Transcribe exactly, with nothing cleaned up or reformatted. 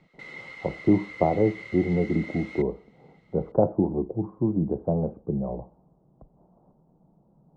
Els seus pares eren agricultors, d'escassos recursos i de sang espanyola.